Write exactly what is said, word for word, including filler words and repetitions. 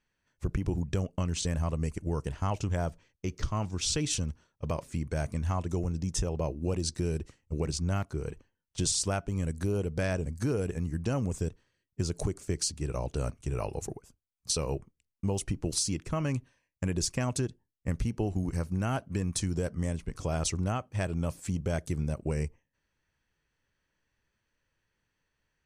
for people who don't understand how to make it work and how to have a conversation about feedback and how to go into detail about what is good and what is not good. Just slapping in a good, a bad, and a good, and you're done with it is a quick fix to get it all done, get it all over with. So most people see it coming and they discount it. And people who have not been to that management class or not had enough feedback given that way